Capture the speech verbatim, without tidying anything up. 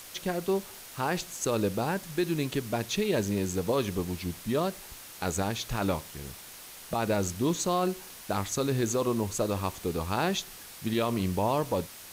کرد و هشت سال بعد بدون اینکه بچه‌ای از این ازدواج به وجود بیاد ازش طلاق گرفت. بعد از دو سال در سال هزار و نهصد و هفتاد و هشت ویلیام این بار با